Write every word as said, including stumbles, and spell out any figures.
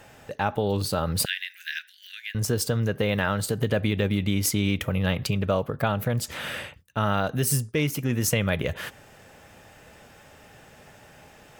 Apple's um, sign-in with Apple login system that they announced at the W W D C twenty nineteen developer conference. Uh, this is basically the same idea.